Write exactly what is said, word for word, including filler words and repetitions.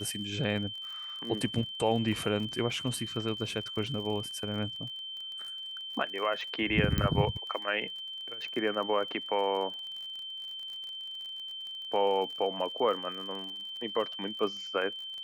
assim do género, hum. ou tipo um tom diferente, eu acho que consigo fazer o das sete cores na boa, sinceramente, mano. Mano, eu acho que iria na boa, calma aí, eu acho que iria na boa aqui para o... para uma cor, mano, não me importo muito para o dezessete.